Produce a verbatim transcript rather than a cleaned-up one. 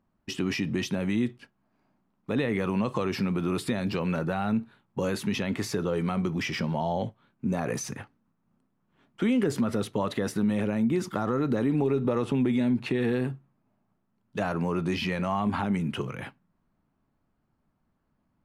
داشته باشید بشنوید، ولی اگر اونا کارشونو به درستی انجام ندن باعث میشن که صدای من به گوش شما نرسه. تو این قسمت از پادکست مهرانگیز قراره در این مورد براتون بگم که در مورد ژنا هم همینطوره.